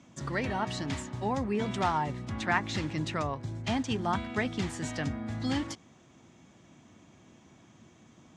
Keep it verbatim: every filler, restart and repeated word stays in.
Great options: four-wheel drive, traction control, anti-lock braking system, Bluetooth.